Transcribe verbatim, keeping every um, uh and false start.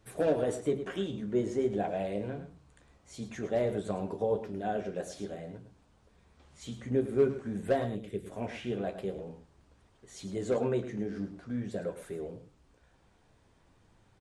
front resté pris du baiser de la reine, si tu rêves en grotte où nage la sirène, si tu ne veux plus vaincre et franchir l'Achéron, si désormais tu ne joues plus à l'Orphéon,